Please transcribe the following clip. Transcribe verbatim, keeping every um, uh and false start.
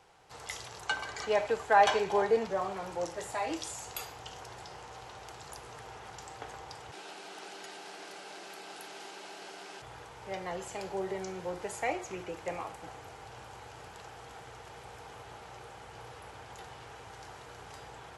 You have to fry till golden brown on both the sides. They are nice and golden on both the sides. We'll take them out now.